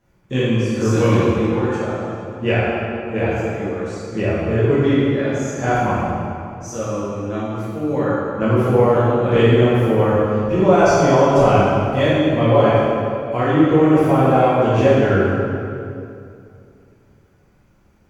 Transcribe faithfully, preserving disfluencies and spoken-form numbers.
In or what would Specifically your child. Yeah, yeah. Because of yours. Yeah, it would be Yes. half mine. So, number four, Number four, on the way. baby number four. People ask me all the time, and my wife, "Are you going to find out the gender"